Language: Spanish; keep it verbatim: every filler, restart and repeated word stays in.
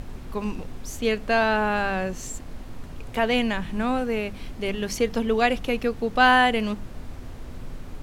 como ciertas cadenas, ¿no? de, de los ciertos lugares que hay que ocupar en un